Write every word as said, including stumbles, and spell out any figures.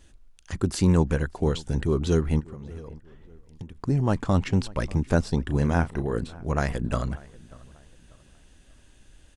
I could see no better course than to observe him from the hill, and to clear my conscience by confessing to him afterwards what I had done.